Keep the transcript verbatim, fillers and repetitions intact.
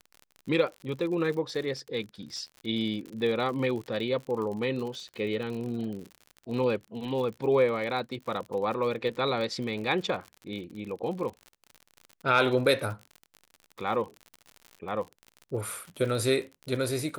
Mira, yo tengo una Xbox Series X y de verdad me gustaría por lo menos que dieran un, uno de, uno de prueba gratis para probarlo a ver qué tal, a ver si me engancha y, y lo compro. Ah, algún beta. Claro, claro. Uf, yo no sé, yo no sé si